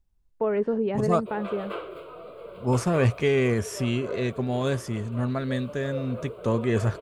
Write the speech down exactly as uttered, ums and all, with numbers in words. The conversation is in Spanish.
por esos días Vos, de la sa- infancia. vos sabés que sí, eh, como vos decís, normalmente en TikTok y esas